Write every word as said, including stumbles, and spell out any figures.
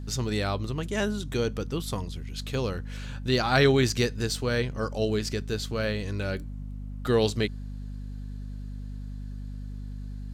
to some of the albums. I'm like, yeah, this is good, but those songs are just killer. The I Always Get This Way, or Always Get This Way, and uh, Girls Make